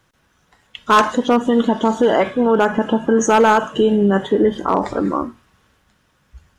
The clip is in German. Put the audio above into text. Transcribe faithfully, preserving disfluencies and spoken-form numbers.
Bratkartoffeln, Kartoffelecken oder Kartoffelsalat gehen natürlich auch immer.